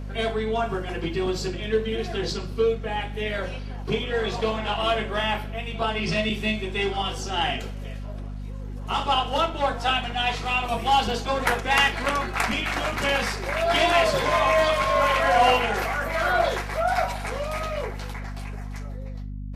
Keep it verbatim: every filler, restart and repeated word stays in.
Everyone, we're going to be doing some interviews. There's some food back there. Peter is going to autograph anybody's anything that they want signed. How about one more time a nice round of applause? Let's go to the back room. Pete Lucas, Guinness World Record holder.